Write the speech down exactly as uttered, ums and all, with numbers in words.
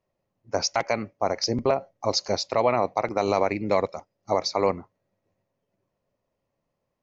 Destaquen, per exemple, els que es troben al Parc del Laberint d'Horta, a Barcelona.